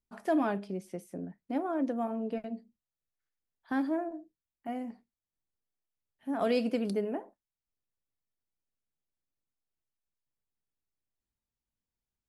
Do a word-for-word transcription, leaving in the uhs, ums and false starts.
Akdamar Kilisesi mi? Ne vardı Van Gölü? Ha ha. Evet. Ha, oraya gidebildin mi?